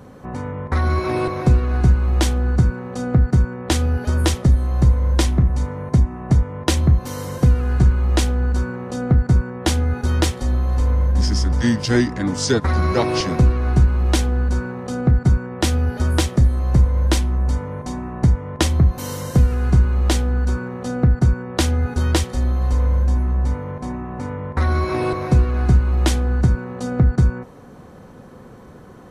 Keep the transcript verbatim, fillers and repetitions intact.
This is a D J Anuset production.